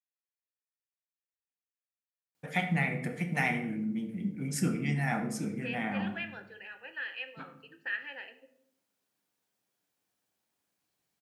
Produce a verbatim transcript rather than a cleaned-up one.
Khách này tập khách này mình phải ứng xử như nào, ứng xử như Thế thế lúc nào. em ở trường đại học ấy là em ở ký túc xá hay là em